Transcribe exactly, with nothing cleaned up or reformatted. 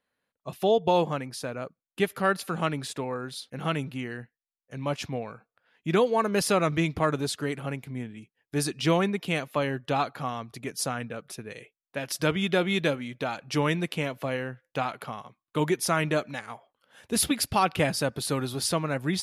a full bow hunting setup, gift cards for hunting stores and hunting gear, and much more. You don't want to miss out on being part of this great hunting community. Visit join the campfire dot com to get signed up today. That's w w w dot join the campfire dot com. Go get signed up now. This week's podcast episode is with someone I've recently